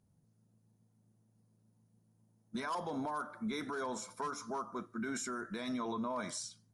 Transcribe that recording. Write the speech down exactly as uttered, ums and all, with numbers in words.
The album marked Gabriel's first work with producer Daniel Lanois.